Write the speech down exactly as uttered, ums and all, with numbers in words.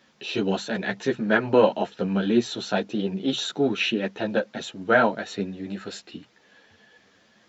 She was an active member of the Malay Society in each school she attended as well as in university.